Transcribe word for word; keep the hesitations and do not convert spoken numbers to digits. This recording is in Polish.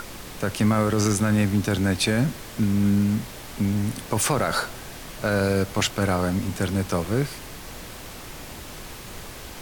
takie małe rozeznanie w internecie. Po forach poszperałem internetowych